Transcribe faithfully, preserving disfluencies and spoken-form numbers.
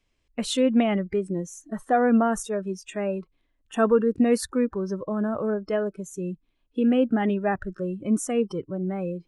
A shrewd man of business, a thorough master of his trade, troubled with no scruples of honour or of delicacy, he made money rapidly and saved it when made.